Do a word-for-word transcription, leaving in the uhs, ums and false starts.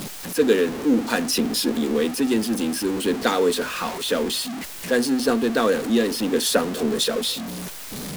这个人误判情势，以为这件事情似乎对大卫是好消息，但事实上对大卫来讲依然是一个伤痛的消息。